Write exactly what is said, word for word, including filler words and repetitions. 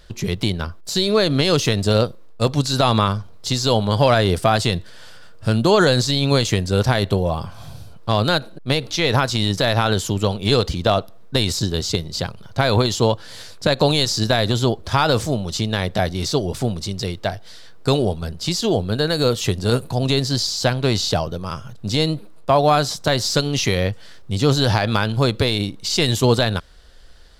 决定啊，是因为没有选择而不知道吗？其实我们后来也发现，很多人是因为选择太多啊。哦，那 McJay 他其实在他的书中也有提到类似的现象，他也会说，在工业时代，就是他的父母亲那一代，也是我父母亲这一代，跟我们其实我们的那个选择空间是相对小的嘛。你今天包括在升学，你就是还蛮会被限缩在哪。